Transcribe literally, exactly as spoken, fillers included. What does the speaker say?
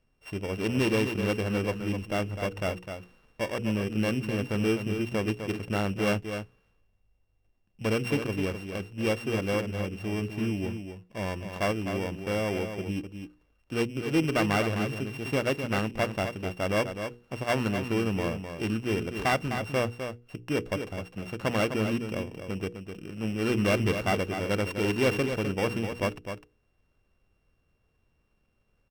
til vores emne i dag, som er det her med, hvorfor vi starter en podcast. Og, og den, den anden ting, jeg tager med, som jeg synes er vigtigt at snakke om, det er, hvordan sikrer vi os, at vi også sidder og laver den her episode om tyve uger, om tredive uger, om fyrre uger, fordi det er ikke, det er bare mig, det her. Jeg ser rigtig mange podcasts, der bliver startet op, og så rammer man episode nummer elleve eller tretten, og så, så dør podcasten, og så kommer der ikke noget nyt, og men det, nogle, jeg ved ikke, verden bliver træt af det, hvad der sker. Vi har selv fået det vores eneste podcast.